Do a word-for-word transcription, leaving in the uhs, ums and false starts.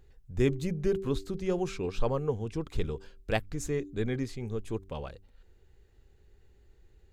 দেবজিতদের প্রস্তুতি অবশ্য সামান্য হোঁচট খেল প্র্যাকটিসে রেনেডি সিংহ চোট পাওয়ায়